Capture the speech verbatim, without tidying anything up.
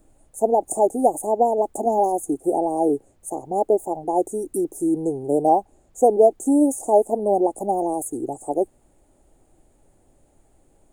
สำหรับใครที่อยากทราบว่าลัคนาราศีคืออะไรสามารถไปฟังได้ที่ อี พี หนึ่งเลยเนาะส่วนเว็บที่ใช้คำนวณลัคนาราศีนะคะก็